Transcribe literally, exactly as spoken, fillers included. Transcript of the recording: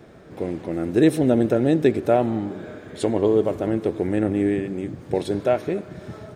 Con, con Andrés fundamentalmente, que está, somos los dos departamentos con menos nivel, ni porcentaje,